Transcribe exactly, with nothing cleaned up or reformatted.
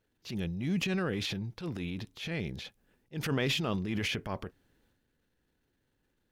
teaching a new generation to lead change. Information on leadership opportunities